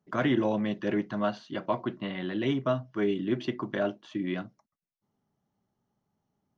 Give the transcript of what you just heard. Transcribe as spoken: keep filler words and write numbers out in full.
kariloomi tervitamas ja pakuti neile leiba või lüpsiku pealt süüa.